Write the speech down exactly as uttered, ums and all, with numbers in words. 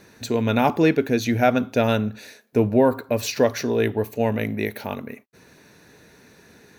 to a monopoly because you haven't done the work of structurally reforming the economy.